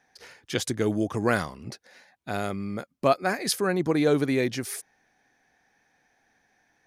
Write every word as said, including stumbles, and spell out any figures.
just to go walk around. Um, but that is for anybody over the age of